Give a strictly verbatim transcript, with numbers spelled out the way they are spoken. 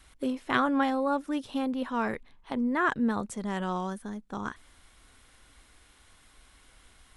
They found my lovely candy heart had not melted at all as I thought.